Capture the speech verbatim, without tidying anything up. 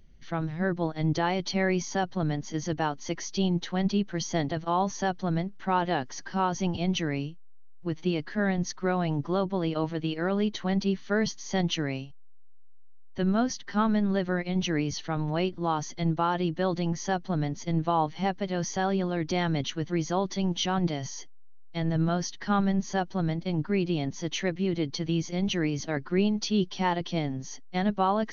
from herbal and dietary supplements is about sixteen to twenty percent of all supplement products causing injury, with the occurrence growing globally over the early twenty-first century. The most common liver injuries from weight loss and bodybuilding supplements involve hepatocellular damage with resulting jaundice, and the most common supplement ingredients attributed to these injuries are green tea catechins, anabolic